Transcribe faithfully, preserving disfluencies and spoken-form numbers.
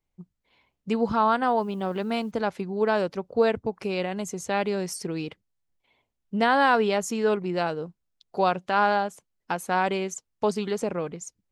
Dibujaban abominablemente la figura de otro cuerpo que era necesario destruir. Nada había sido olvidado. Coartadas, azares, posibles errores.